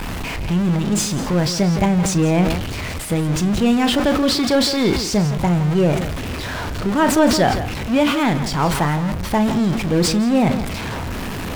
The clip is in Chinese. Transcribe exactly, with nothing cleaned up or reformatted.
陪你们一起过圣诞节。所以今天要说的故事就是圣诞夜。图画作者约翰·乔凡，翻译刘心燕，